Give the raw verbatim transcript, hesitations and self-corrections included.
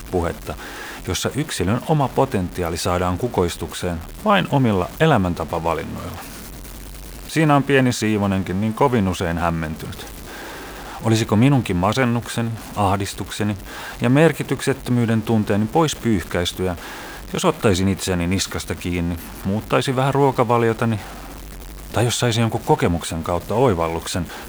puhetta, jossa yksilön oma potentiaali saadaan kukoistukseen vain omilla elämäntapavalinnoilla. Siinä on pieni Siivonenkin niin kovin usein hämmentynyt. Olisiko minunkin masennukseni, ahdistukseni ja merkityksettömyyden tunteeni pois pyyhkäistyä, jos ottaisin itseäni niskasta kiinni, muuttaisin vähän ruokavaliotani, tai jos saisin jonkun kokemuksen kautta oivalluksen,